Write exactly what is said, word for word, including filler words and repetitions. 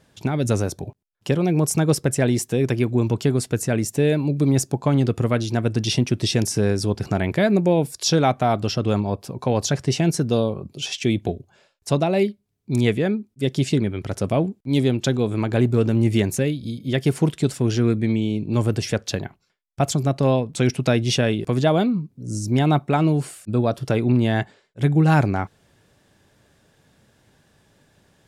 nawet za zespół. Kierunek mocnego specjalisty, takiego głębokiego specjalisty mógłby mnie spokojnie doprowadzić nawet do dziesięć tysięcy złotych na rękę, no bo w trzy lata doszedłem od około trzy tysiące do sześć i pół. Co dalej? Nie wiem, w jakiej firmie bym pracował, nie wiem, czego wymagaliby ode mnie więcej i jakie furtki otworzyłyby mi nowe doświadczenia. Patrząc na to, co już tutaj dzisiaj powiedziałem, zmiana planów była tutaj u mnie regularna.